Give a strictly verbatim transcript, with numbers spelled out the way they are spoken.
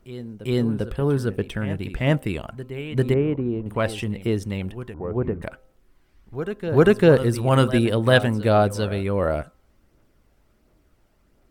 In the, in the Pillars of Eternity pantheon, the deity, the deity in question is named Boudica. Boudica is one of the eleven gods of Eora.